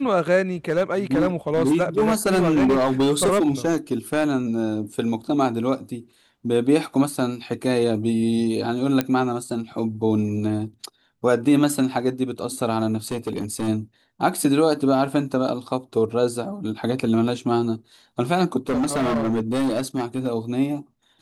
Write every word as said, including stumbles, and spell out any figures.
واغاني كلام اي كلام بي- وخلاص، لا بيدوا بيغنوا مثلا اغاني أو بيوصفوا تطربنا. مشاكل فعلا في المجتمع دلوقتي. بي- بيحكوا مثلا حكاية بي يعني يقول لك معنى مثلا الحب وإن وقد إيه مثلا الحاجات دي بتأثر على نفسية الإنسان. عكس دلوقتي بقى، عارف أنت بقى الخبط والرزع والحاجات اللي ملهاش معنى. أنا فعلا كنت مثلا لما اه. متضايق أسمع كده أغنية